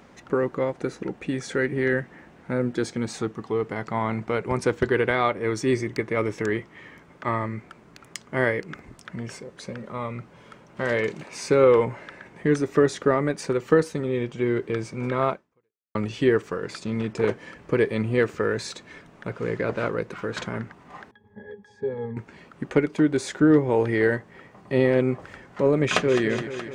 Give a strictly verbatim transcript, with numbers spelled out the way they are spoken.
broke off this little piece right here. I'm just going to super glue it back on, but once I figured it out, it was easy to get the other three. Um, alright, let me stop saying, um, alright, so here's the first grommet. So the first thing you need to do is not put it on here first. You need to put it in here first. Luckily I got that right the first time. Alright, so you put it through the screw hole here, and well, let me show you.